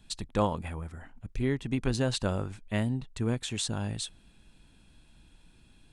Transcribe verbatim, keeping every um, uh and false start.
domestic dog, however, appear to be possessed of and to exercise